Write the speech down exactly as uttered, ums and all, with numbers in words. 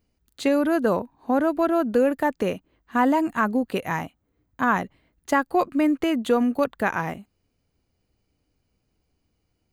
ᱪᱟᱣᱨᱟ ᱫᱚ ᱦᱚᱨᱚᱵᱚᱨᱚ ᱫᱟᱹᱲ ᱠᱟᱛᱮ ᱦᱟᱞᱟᱝ ᱟᱹᱜᱩ ᱠᱮᱜ ᱟᱭ ᱟᱨ ᱪᱟᱠᱚᱵ ᱢᱮᱱᱛᱮ ᱡᱚᱢ ᱜᱚᱫ ᱠᱟᱜ ᱟᱭ ᱾